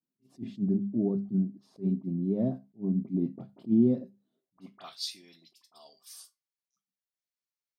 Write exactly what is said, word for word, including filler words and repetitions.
zwischen den Orten Saint-Imier und Le Paquier, die Parcieux liegt auf.